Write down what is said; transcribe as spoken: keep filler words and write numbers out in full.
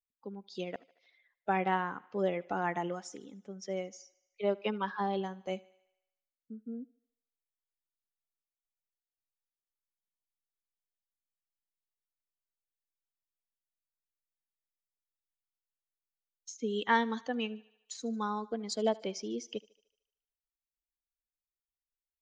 como quiero para poder pagar algo así. Entonces, creo que más adelante. Ujú. Sí, además también sumado con eso la tesis, que